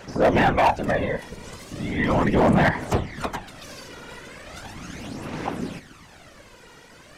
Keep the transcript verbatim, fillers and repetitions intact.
There's a man bathroom right here. You don't want to go in there.